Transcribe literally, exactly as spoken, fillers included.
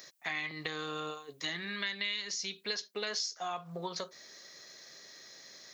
and then मैंने C plus plus आप बोल सकते